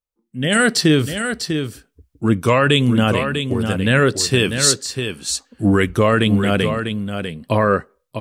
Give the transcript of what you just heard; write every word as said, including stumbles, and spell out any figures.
narrative narrative regarding, regarding nutting, or, nutting, the narratives, or the narratives regarding, regarding nutting, nutting are